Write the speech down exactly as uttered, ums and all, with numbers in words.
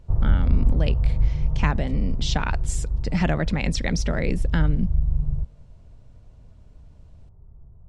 um, lake cabin shots. Head over to my Instagram stories. Um,